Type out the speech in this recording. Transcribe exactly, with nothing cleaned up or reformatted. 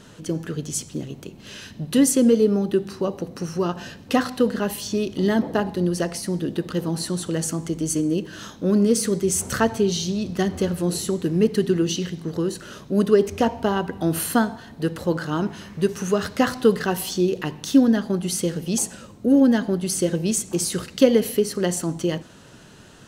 en pluridisciplinarité. Deuxième élément de poids pour pouvoir cartographier l'impact de nos actions de, de prévention sur la santé des aînés, on est sur des stratégies d'intervention, de méthodologie rigoureuse, où on doit être capable, en fin de programme, de pouvoir cartographier à qui on a rendu service, où on a rendu service et sur quel effet sur la santé.